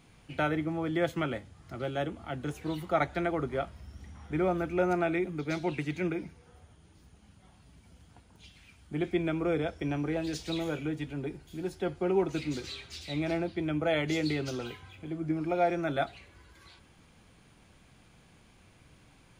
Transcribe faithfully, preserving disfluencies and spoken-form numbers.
കിട്ടാതിരിക്കുമ്പോൾ വലിയ വിഷമല്ലേ. അപ്പോൾ എല്ലാവരും അഡ്രസ് പ്രൂഫ് കറക്റ്റ് തന്നെ കൊടുക്കുക. ഇതിൽ വന്നിട്ടുള്ളതെന്ന് പറഞ്ഞാൽ ഇതിപ്പോൾ ഞാൻ പൊട്ടിച്ചിട്ടുണ്ട്. ഇതിൽ പിൻ നമ്പർ വരിക. പിൻ നമ്പർ ഞാൻ ജസ്റ്റ് ഒന്ന് വിരൽ വെച്ചിട്ടുണ്ട്. ഇതിൽ സ്റ്റെപ്പുകൾ കൊടുത്തിട്ടുണ്ട് എങ്ങനെയാണ് പിൻ നമ്പർ ആഡ് ചെയ്യേണ്ടത് എന്നുള്ളത്. വലിയ ബുദ്ധിമുട്ടുള്ള കാര്യമൊന്നുമല്ല.